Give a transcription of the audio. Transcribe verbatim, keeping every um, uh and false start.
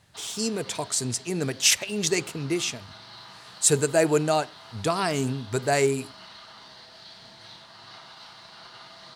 hemotoxins in them. It changed their condition so that they were not dying, but they